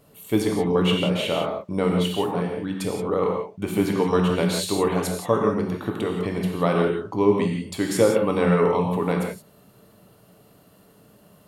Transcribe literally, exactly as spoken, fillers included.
physical merchandise shop known as Fortnite Retail Row. The physical merchandise store has partnered with the crypto payments provider Globi to accept Monero on Fortnite's